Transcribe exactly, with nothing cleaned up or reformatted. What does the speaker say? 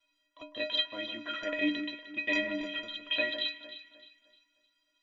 That's why you created the game in the first place.